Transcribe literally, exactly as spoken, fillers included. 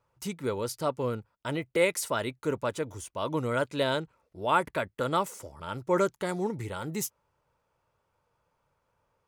अर्थीक वेवस्थापन आनी टॅक्स फारीक करपाच्या घुसपागोंदळांतल्यान वाट काडटना फोंडांत पडत काय म्हूण भिरांत दिसता.